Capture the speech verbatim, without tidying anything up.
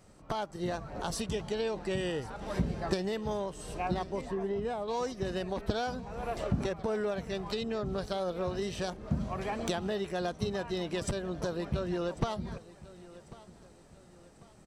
Patria, así que creo que tenemos la posibilidad hoy de demostrar que el pueblo argentino no está de rodillas, que América Latina tiene que ser un territorio de paz.